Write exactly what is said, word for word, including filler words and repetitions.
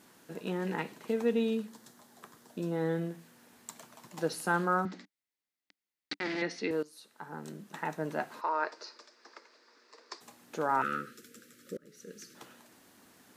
an activity in the summer, and this is um, happens at hot, dry places.